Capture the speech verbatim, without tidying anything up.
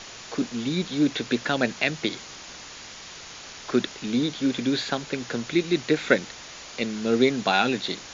could lead you to become an M P, could lead you to do something completely different in marine biology.